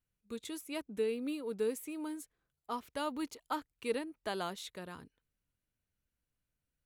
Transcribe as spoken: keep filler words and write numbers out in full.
بہٕ چھس یتھ دٲیمی ادٲسی منٛز آفتابٕچ اکھ کرن تلاش کران۔